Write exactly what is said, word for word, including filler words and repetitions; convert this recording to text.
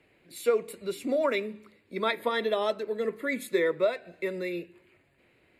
So t- this morning, you might find it odd that we're going to preach there, but in the